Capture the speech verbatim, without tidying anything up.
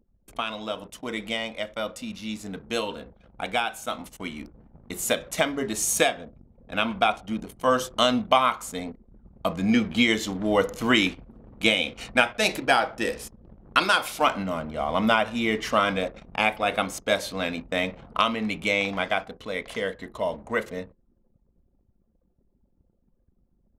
Final Level Twitter gang, F L T G's in the building. I got something for you. It's September the seventh, and I'm about to do the first unboxing of the new Gears of War three game. Now think about this. I'm not fronting on y'all. I'm not here trying to act like I'm special or anything. I'm in the game. I got to play a character called Griffin.